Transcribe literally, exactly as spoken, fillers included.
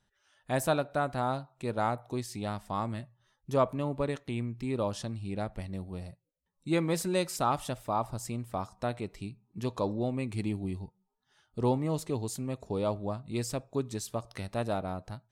ایسا لگتا تھا کہ رات کوئی سیاہ فام ہے جو اپنے اوپر ایک قیمتی روشن ہیرا پہنے ہوئے ہے۔ یہ مثل ایک صاف شفاف حسین فاختہ کے تھی جو کووں میں گھری ہوئی ہو۔ رومیو اس کے حسن میں کھویا ہوا یہ سب کچھ جس وقت کہتا جا رہا تھا